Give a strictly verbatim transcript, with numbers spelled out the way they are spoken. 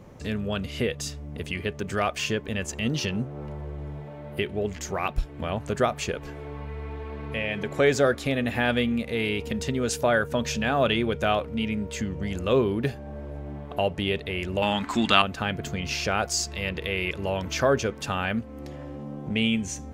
in one hit. If you hit the drop ship in its engine, it will drop, well, the drop ship. And the Quasar Cannon having a continuous fire functionality without needing to reload, albeit a long cooldown time between shots and a long charge up time, means